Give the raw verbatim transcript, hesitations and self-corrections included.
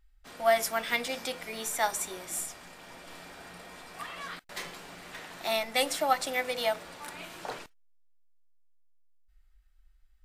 was one hundred degrees Celsius. And thanks for watching our video.